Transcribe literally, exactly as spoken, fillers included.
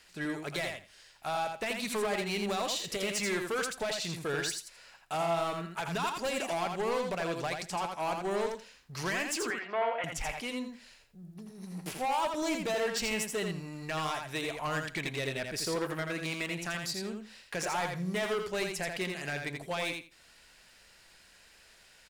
through again. Uh, thank you for writing in, Welsh. To answer your first question first, um, I've not played Oddworld, but I would like to talk Oddworld. Gran Turismo and Tekken, probably better chance than not they aren't going to get an episode of Remember the Game anytime soon, because I've never played Tekken, and I've been quite